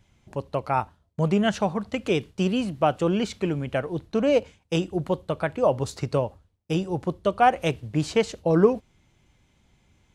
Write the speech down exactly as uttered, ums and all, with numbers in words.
উপত্যকা মদিনা শহর থেকে তিরিশ বা চল্লিশ কিলোমিটার উত্তরে এই উপত্যকাটি অবস্থিত। এই উপত্যকার এক বিশেষ অলৌকিক